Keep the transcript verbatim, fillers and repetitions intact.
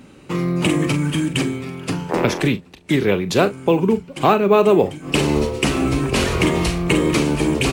Escrit i realitzat pel grup Ara va de bo.